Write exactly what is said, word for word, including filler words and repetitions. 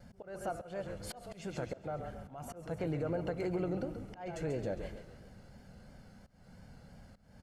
পরে চারপাশে soft tissue থাকে, আপনার মাসেল থাকে, লিগামেন্ট থাকে, এগুলো কিন্তু টাইট হয়ে যায়।